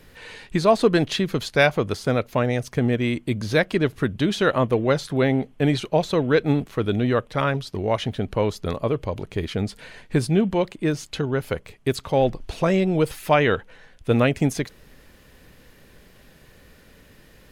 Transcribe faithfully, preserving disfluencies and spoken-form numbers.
He's also been Chief of Staff of the Senate Finance Committee, executive producer on The West Wing, and he's also written for the New York Times, the Washington Post, and other publications. His new book is terrific. It's called Playing with Fire, the nineteen sixties